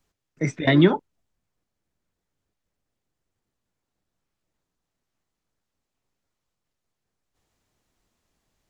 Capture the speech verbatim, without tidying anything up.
este año.